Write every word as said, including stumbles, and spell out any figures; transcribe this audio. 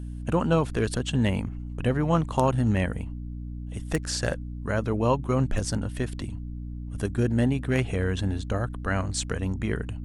I don't know if there is such a name, but everyone called him Mary, a thick-set, rather well-grown peasant of fifty, with a good many gray hairs in his dark brown spreading beard.